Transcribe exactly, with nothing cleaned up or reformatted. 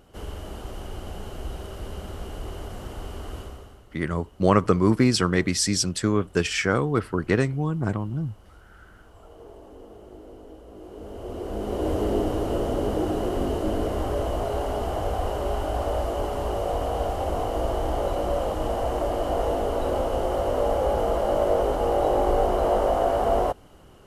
You know, one of the movies or maybe season two of the show if we're getting one, I don't know.